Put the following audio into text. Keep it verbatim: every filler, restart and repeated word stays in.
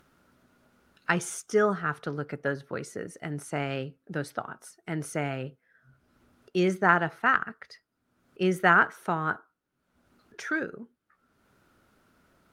I still have to look at those voices and say those thoughts and say, is that a fact? Is that thought true?